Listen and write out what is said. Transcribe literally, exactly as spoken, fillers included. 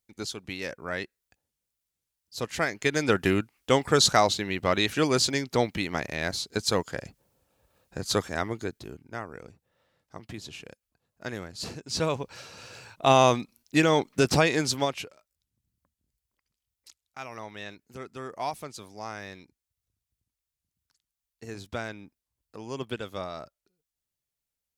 this would be it, right? So Trent, get in there, dude. Don't Chris Kelsey me, buddy. If you're listening, don't beat my ass. It's okay. It's okay. I'm a good dude. Not really. I'm a piece of shit. Anyways, so, um, you know, the Titans much, I don't know, man. Their, their offensive line has been a little bit of a